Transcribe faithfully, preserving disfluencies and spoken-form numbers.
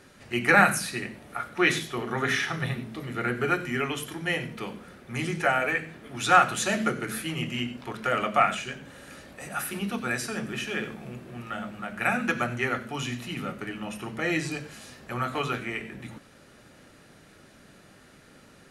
E grazie a questo rovesciamento, mi verrebbe da dire, lo strumento militare usato sempre per fini di portare alla pace ha finito per essere invece un, una, una grande bandiera positiva per il nostro paese. È una cosa che, di cui